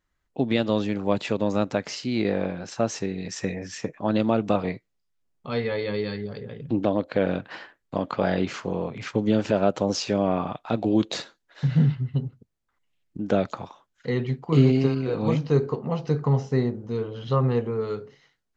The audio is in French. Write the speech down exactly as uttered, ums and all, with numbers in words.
Ou bien dans une voiture, dans un taxi, euh, ça, c'est, c'est, c'est, on est mal barré. Aïe, aïe, aïe, aïe, aïe, aïe. Donc, euh, donc ouais, il faut, il faut bien faire attention à, à Groot. D'accord. Et du coup, je te, Et moi, je oui, te, moi, je te conseille de jamais le,